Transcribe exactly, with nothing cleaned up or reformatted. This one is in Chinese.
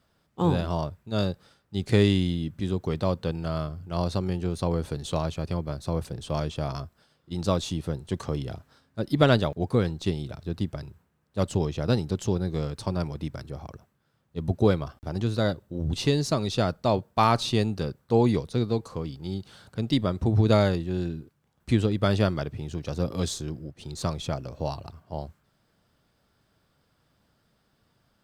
对不对哈、哦？那你可以比如说轨道灯啊，然后上面就稍微粉刷一下，天花板稍微粉刷一下、啊，营造气氛就可以啊。那一般来讲，我个人建议啦，就地板要做一下，但你就做那个超耐磨地板就好了，也不贵嘛，反正就是大概五千上下到八千的都有，这个都可以。你可能地板铺铺大概就是，譬如说一般现在买的坪数，假设二十五坪上下的话啦，哦。